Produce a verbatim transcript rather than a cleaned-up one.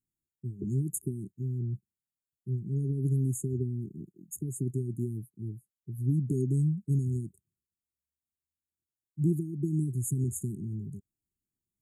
Yeah, that's great. Um, I love everything you said, especially with the idea of, of, of rebuilding. You know, like, we've all been there to some extent or another.